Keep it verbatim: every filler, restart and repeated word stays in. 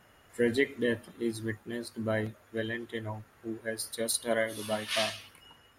Tragic death is witnessed by Valentino, who has just arrived by car.